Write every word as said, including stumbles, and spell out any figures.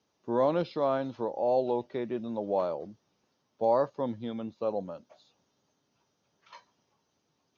Purana shrines were all located in the wild, far from human settlements.